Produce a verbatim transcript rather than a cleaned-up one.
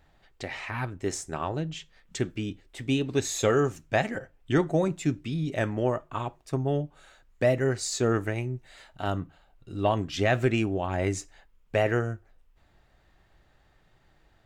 to have this knowledge, to be to be able to serve better. You're going to be a more optimal, better serving, um, longevity-wise, better